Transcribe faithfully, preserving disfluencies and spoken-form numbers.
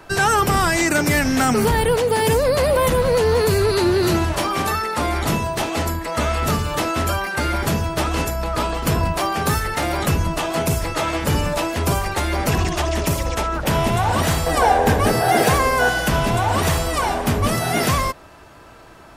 ஆயிரம் எண்ணம் வரும் வரும் வரும்